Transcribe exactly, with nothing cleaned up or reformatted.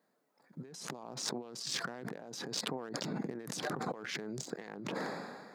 This loss was described as historic in its proportions and